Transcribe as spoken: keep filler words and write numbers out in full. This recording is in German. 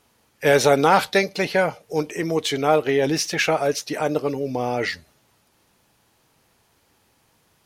Er sei nachdenklicher und emotional realistischer als die anderen Hommagen.